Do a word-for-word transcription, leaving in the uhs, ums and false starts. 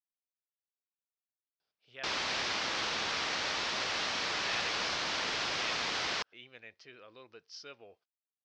He has a knack for for mathematics and even into a little bit civil.